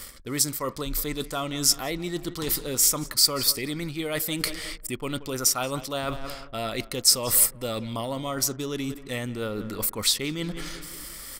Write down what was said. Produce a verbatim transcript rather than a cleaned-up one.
The reason for playing Faded Town is I needed to play uh, some sort of stadium in here, I think. If the opponent plays a Silent Lab, uh, it cuts off the Malamar's ability and, uh, of course, Shaymin.